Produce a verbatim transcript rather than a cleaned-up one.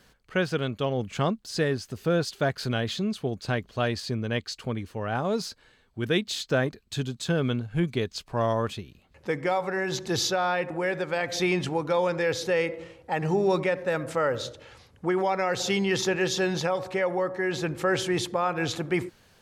President Donald Trump says the first vaccinations will take place in the next twenty-four hours, with each state to determine who gets priority. The governors decide where the vaccines will go in their state and who will get them first. We want our senior citizens, healthcare workers, and first responders to be...